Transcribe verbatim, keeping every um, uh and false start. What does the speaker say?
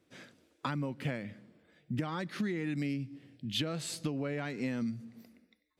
I'm okay. God created me just the way I am,